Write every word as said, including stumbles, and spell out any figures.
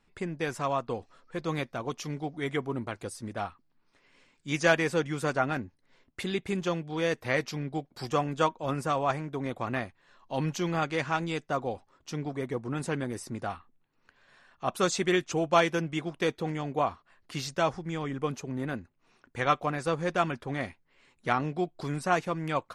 핀 대사와도 회동했다고 중국 외교부는 밝혔습니다. 이 자리에서 류 사장은 필리핀 정부의 대중국 부정적 언사와 행동에 관해 엄중하게 항의했다고 중국 외교부는 설명했습니다. 앞서 십일 조 바이든 미국 대통령과 기시다 후미오 일본 총리는 백악관에서 회담을 통해 양국 군사협력